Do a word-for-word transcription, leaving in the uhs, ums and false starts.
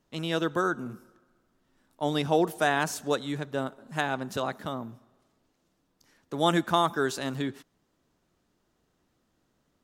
any other burden. Only hold fast what you have done have until I come. The one who conquers and who